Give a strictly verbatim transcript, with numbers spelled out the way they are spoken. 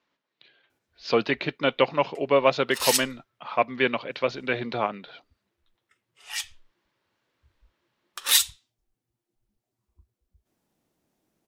Sollte Kidner doch noch Oberwasser bekommen, haben wir noch etwas in der Hinterhand.